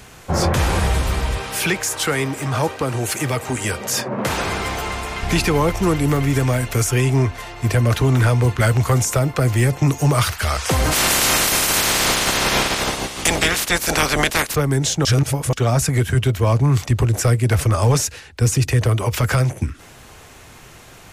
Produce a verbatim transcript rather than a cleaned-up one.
Flixtrain im Hauptbahnhof evakuiert. Dichte Wolken und immer wieder mal etwas Regen. Die Temperaturen in Hamburg bleiben konstant bei Werten um acht Grad. In Billstedt sind heute Mittag zwei Menschen auf der Straße getötet worden. Die Polizei geht davon aus, dass sich Täter und Opfer kannten.